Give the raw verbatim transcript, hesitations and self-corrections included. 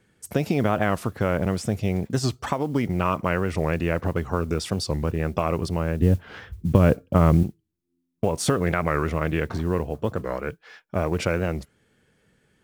thinking about Africa, and I was thinking, this is probably not my original idea. I probably heard this from somebody and thought it was my idea, but um, well, it's certainly not my original idea because you wrote a whole book about it, uh, which I then